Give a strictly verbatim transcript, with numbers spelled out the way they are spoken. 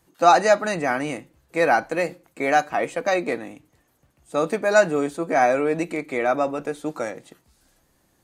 તો આજે આપણે જાણીએ કે રાત્રે કેળા ખાઈ શકાય કે નહીં. સૌથી પહેલા જોઈશું કે આયુર્વેદિક એ કેળા બાબતે શું કહે છે.